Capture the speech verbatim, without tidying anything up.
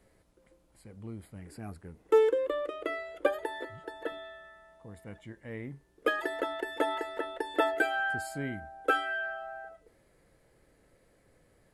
It's that blues thing. It sounds good. Of course, that's your A to C.